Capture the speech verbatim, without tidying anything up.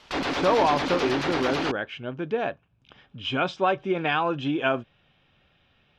so also is the resurrection of the dead. Just like the analogy of